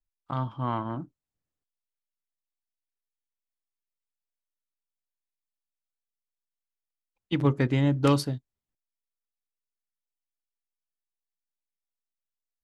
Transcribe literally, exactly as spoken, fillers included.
Ajá. ¿Y por qué tienes doce?